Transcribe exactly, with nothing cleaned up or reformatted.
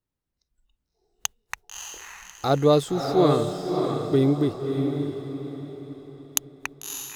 Aduasu fua, gbengbe.